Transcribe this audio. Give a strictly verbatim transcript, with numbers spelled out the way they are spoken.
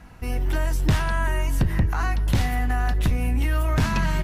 Sleepless nights, I cannot dream you right.